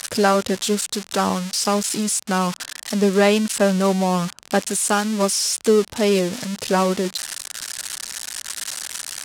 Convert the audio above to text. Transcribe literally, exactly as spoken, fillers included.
cloud had drifted down southeast now, and the rain fell no more, but the sun was still pale and clouded.